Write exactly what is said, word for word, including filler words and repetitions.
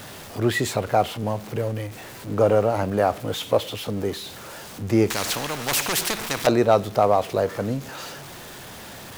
रुसी सरकारसम्म पुर्याउने गरेर हामीले आफ्नो स्पष्ट सन्देश दिएका छौं र मस्को स्थित नेपाली राजदूतावासलाई पनि